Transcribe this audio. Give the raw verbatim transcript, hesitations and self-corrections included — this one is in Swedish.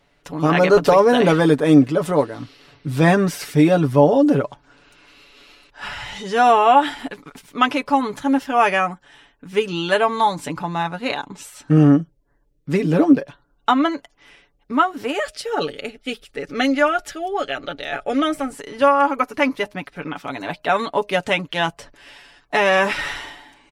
tonläge. Ja, men då tar vi den där väldigt enkla frågan. Vems fel var det då? Ja, man kan ju kontra med frågan, ville de någonsin komma överens? Mm. Ville de det? Ja, men man vet ju aldrig riktigt, men jag tror ändå det. Och någonstans, jag har gått och tänkt jättemycket på den här frågan i veckan och jag tänker att eh,